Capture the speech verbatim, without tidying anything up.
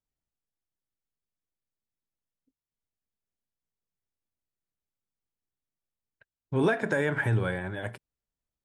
والله كانت ايام حلوه يعني.